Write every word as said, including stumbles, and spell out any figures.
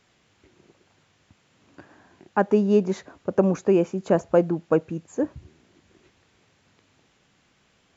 А ты едешь, потому что я сейчас пойду по пицце?